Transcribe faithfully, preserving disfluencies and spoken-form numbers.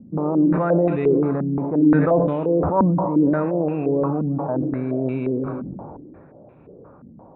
انقلب إليك البصر خاسئا وهو حسير